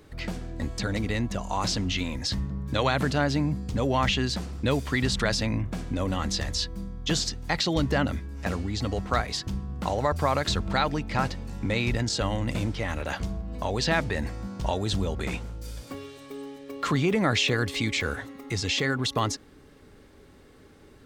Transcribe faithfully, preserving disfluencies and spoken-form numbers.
and turning it into awesome jeans. No advertising, no washes, no pre-distressing, no nonsense. Just excellent denim at a reasonable price. All of our products are proudly cut, made, and sewn in Canada. Always have been, always will be. Creating our shared future is a shared responsibility.